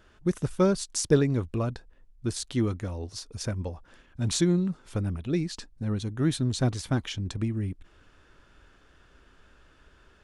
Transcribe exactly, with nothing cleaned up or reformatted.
With the first spilling of blood, the skua gulls assemble, and soon, for them at least, there is a gruesome satisfaction to be reaped.